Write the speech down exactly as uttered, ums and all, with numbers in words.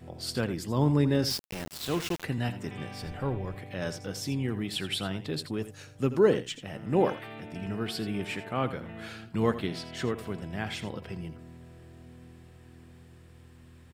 studies loneliness and social connectedness in her work as a senior research scientist with The Bridge at N O R C at the University of Chicago. N O R C is short for the National Opinion